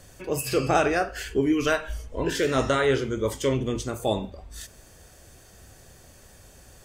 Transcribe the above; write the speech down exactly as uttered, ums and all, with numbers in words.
Pozdro Marian mówił, że on się nadaje, żeby go wciągnąć na fondo.